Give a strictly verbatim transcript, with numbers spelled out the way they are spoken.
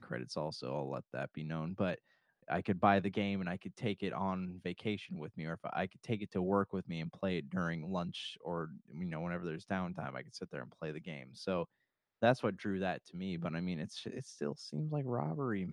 credits also. I'll let that be known. But I could buy the game and I could take it on vacation with me, or if I could take it to work with me and play it during lunch, or, you know, whenever there's downtime, I could sit there and play the game. So that's what drew that to me. But I mean, it's it still seems like robbery,